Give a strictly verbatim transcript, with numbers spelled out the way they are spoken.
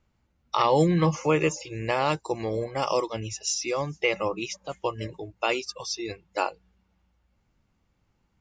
Aún no fue designada como una organización terrorista por ningún país occidental.